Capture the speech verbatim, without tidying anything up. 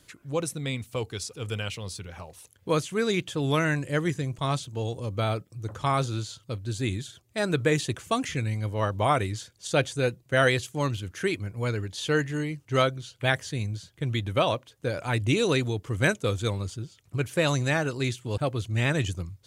What is the main focus of the National Institute of Health? Well, it's really to learn everything possible about the causes of disease and the basic functioning of our bodies such that various forms of treatment, whether it's surgery, drugs, vaccines, can be developed that ideally will prevent those illnesses, but failing that at least will help us manage them.